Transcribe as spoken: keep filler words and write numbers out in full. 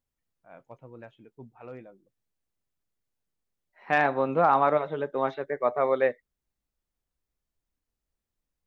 আহ, কথা বলে আসলে খুব ভালোই লাগলো। হ্যাঁ বন্ধু, আমারও আসলে তোমার সাথে কথা বলে